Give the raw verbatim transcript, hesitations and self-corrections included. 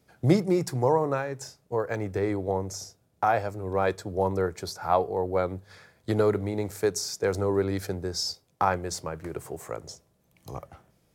Meet me tomorrow night or any day you want. I have no right to wonder just how or when. You know the meaning fits. There's no relief in this. I miss my beautiful friends. Voilà.